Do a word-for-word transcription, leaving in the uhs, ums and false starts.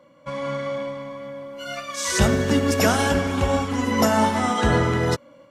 Something's got